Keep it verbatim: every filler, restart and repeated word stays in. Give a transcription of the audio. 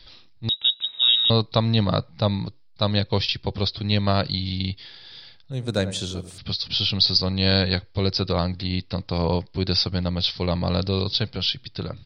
no tam nie ma, tam, tam jakości po prostu nie ma i no i wydaje mi się, że po prostu w przyszłym sezonie, jak polecę do Anglii, no to pójdę sobie na mecz Fulham, ale do Championship i tyle.